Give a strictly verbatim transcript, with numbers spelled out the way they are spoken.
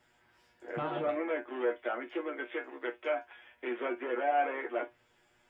Ma non è crudeltà, mi sembra che sia crudeltà esagerare la